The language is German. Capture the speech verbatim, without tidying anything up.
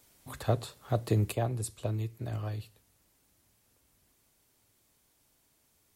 hat, hat den Kern des Planeten erreicht.